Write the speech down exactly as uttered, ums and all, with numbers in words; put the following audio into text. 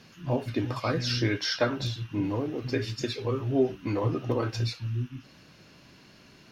Auf dem Preisschild stand neunundsechzig Euro neunundneunzig.